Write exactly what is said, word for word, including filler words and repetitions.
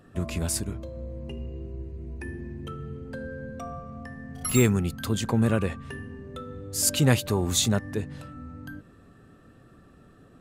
る気がする。ゲームに閉じ込められ、好きな人を失って、